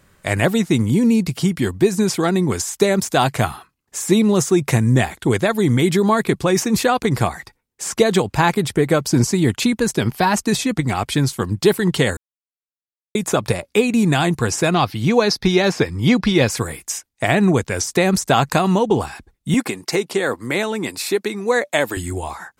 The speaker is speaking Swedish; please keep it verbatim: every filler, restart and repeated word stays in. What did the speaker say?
and everything you need to keep your business running with Stamps dot com. Seamlessly connect with every major marketplace and shopping cart. Schedule package pickups and see your cheapest and fastest shipping options from different carriers. It's up to eighty-nine percent off U S P S and U P S rates. And with the Stamps dot com mobile app, you can take care of mailing and shipping wherever you are.